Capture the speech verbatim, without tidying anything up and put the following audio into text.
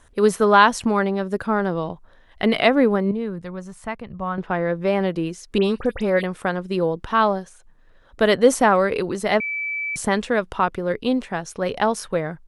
It was the last morning of the carnival, and everyone knew there was a second bonfire of vanities being prepared in front of the old palace. But at this hour it was evident the center of popular interest lay elsewhere.